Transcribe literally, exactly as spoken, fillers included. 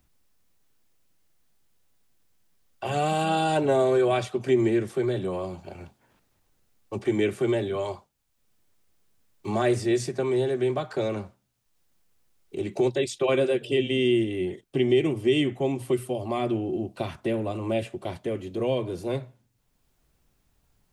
Ah, não, eu acho que o primeiro foi melhor, cara. O primeiro foi melhor. Mas esse também ele é bem bacana. Ele conta a história daquele. Primeiro veio como foi formado o o cartel lá no México, o cartel de drogas, né?